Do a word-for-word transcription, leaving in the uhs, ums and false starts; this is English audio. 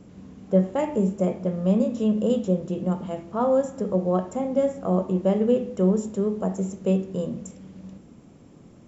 The fact is that the managing agent did not have powers to award tenders or evaluate those to participate in